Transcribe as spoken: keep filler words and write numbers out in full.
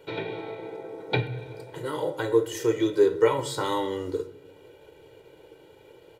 And now I'm going to show you the brown sound